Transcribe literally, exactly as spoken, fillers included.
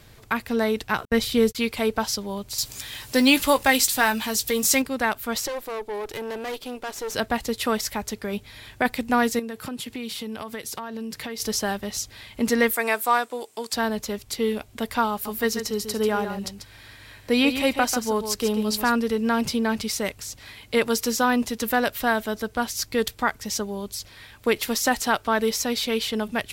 accolade at this year's U K Bus Awards. The Newport-based firm has been singled out for a silver award in the Making Buses a Better Choice category, recognising the contribution of its island coaster service in delivering a viable alternative to the car for visitors to the island. The U K, the U K Bus, Bus Award scheme was founded in nineteen ninety-six. It was designed to develop further the Bus Good Practice Awards, which were set up by the Association of Metropolitan